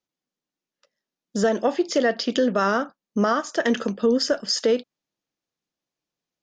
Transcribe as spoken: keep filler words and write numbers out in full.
Sein offizieller Titel war "Master and Composer of State".